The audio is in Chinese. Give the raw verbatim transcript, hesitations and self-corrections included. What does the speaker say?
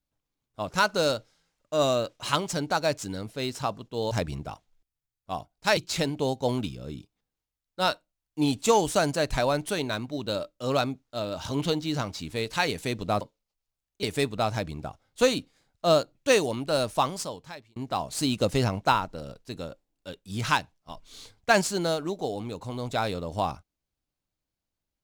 哦，它的呃航程大概只能飞差不多太平岛，哦，它一千多公里而已。那你就算在台湾最南部的鹅銮呃恒春机场起飞，它也飞不到，也飞不到太平岛。所以呃，对我们的防守太平岛是一个非常大的这个呃遗憾啊、哦。但是呢，如果我们有空中加油的话，